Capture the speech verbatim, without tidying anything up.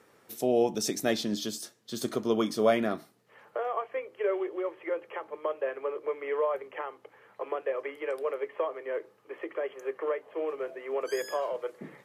for the Six Nations just, just a couple of weeks away now? Uh, I think, you know, we, we obviously go into camp on Monday, and when, when we arrive in camp on Monday, it'll be, you know, one of excitement. You know, the Six Nations is a great tournament that you want to be a part of, and